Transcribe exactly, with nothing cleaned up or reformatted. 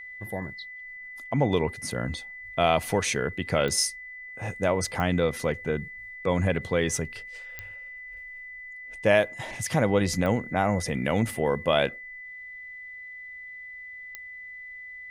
performance? I'm a little concerned, uh, for sure, because that was kind of like the boneheaded plays, like that. That's kind of what he's known. Not I don't want to say known for, but